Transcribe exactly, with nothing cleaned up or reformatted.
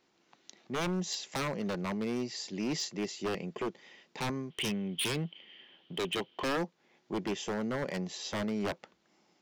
Names found in the nominees' list this year include Thum Ping Tjin, Djoko Wibisono and Sonny Yap.